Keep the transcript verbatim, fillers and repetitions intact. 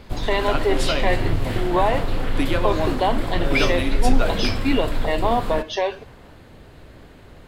Trainertätigkeit in Kuwait, folgte dann eine Beschäftigung als Spielertrainer bei Chelsea.